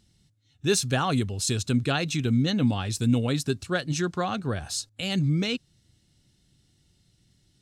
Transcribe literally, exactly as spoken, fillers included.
This valuable system guides you to minimize the noise that threatens your progress and make